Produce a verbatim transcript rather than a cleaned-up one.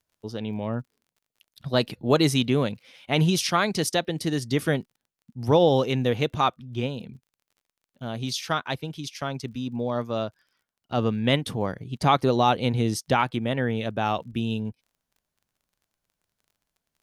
anymore. Like, what is he doing? And he's trying to step into this different role in the hip hop game. Uh, he's trying. I think he's trying to be more of a of a mentor. He talked a lot in his documentary about being